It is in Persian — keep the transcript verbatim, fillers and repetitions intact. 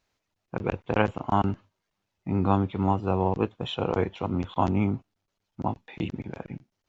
و بدتر از آن، هنگامی که ما ضوابط و شرایط را میخوانیم، ما پی میبریم